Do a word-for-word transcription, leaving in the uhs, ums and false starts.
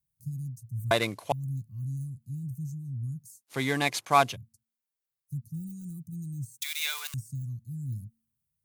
providing quality audio and visual works for your next project. They're planning on opening a new studio in the Seattle area